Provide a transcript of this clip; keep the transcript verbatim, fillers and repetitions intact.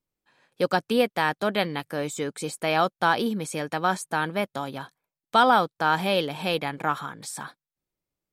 joka tietää todennäköisyyksistä ja ottaa ihmisiltä vastaan vetoja, palauttaa heille heidän rahansa.